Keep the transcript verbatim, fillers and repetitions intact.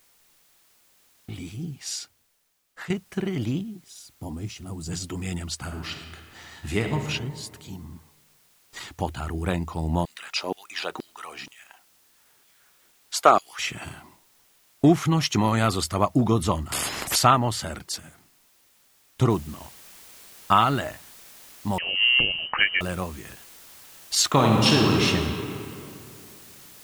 Lis, chytry lis, pomyślał ze zdumieniem staruszek. Wie o wszystkim. Potarł ręką mądre czoło i rzekł groźnie. Stało się. Ufność moja została ugodzona w samo serce. Trudno. Ale, moi kawalerowie, skończyły się